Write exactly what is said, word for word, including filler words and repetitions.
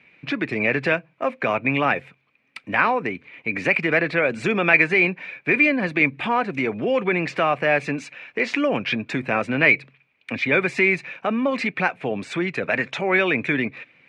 contributing editor of Gardening Life. Now the executive editor at Zuma magazine, Vivienne has been part of the award-winning staff there since its launch in two thousand eight. And she oversees a multi-platform suite of editorial, including